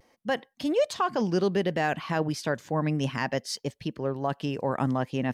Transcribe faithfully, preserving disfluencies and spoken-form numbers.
But can you talk a little bit about how we start forming the habits if people are lucky or unlucky enough